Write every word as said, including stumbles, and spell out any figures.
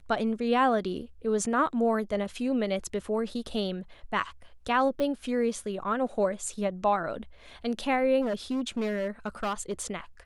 but in reality, it was not more than a few minutes before he came back, galloping furiously on a horse he had borrowed, and carrying a huge mirror across its neck.